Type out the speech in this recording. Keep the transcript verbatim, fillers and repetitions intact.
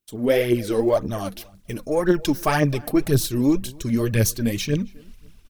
Waze or whatnot, in order to find the quickest route to your destination,